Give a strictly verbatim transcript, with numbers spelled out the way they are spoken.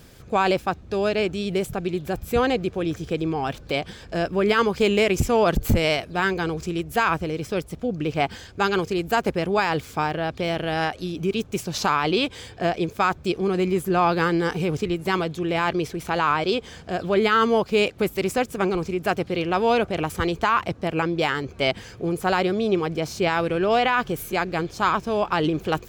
quale fattore di destabilizzazione e di politiche di morte. Eh, vogliamo che le risorse vengano utilizzate, le risorse pubbliche vengano utilizzate per welfare, per eh, i diritti sociali. Eh, infatti uno degli slogan che utilizziamo è giù le armi sui salari. Eh, vogliamo che queste risorse vengano utilizzate per il lavoro, per la sanità e per l'ambiente. Un salario minimo a dieci euro l'ora che sia agganciato all'inflazione